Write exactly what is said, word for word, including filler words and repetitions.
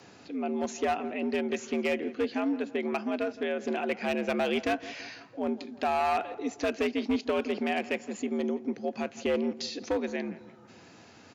Man muss ja am Ende ein bisschen Geld übrig haben, deswegen machen wir das. Wir sind alle keine Samariter. Und da ist tatsächlich nicht deutlich mehr als sechs bis sieben Minuten pro Patient vorgesehen.